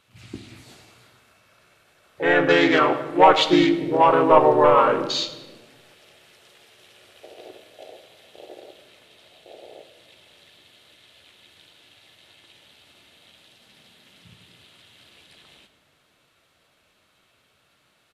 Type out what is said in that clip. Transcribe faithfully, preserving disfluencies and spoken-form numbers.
And there you go. Watch the water level rise.